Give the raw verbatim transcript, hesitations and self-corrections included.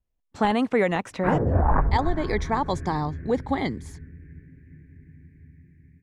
Planning for your next trip? Elevate your travel style with Quince.